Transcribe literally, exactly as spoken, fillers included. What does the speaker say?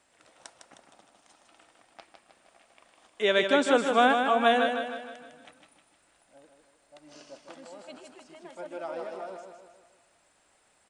Et avec un seul frein, Armel.